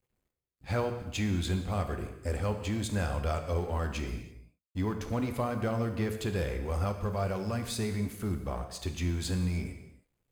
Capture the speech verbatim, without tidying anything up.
Help Jews in Poverty at help jews now dot org. Your twenty-five dollar gift today will help provide a life-saving food box to Jews in need.